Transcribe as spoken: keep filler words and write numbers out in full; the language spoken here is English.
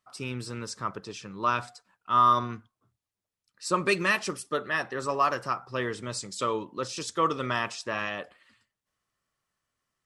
teams in this competition left. Um, some big matchups, but Matt, there's a lot of top players missing. So let's just go to the match that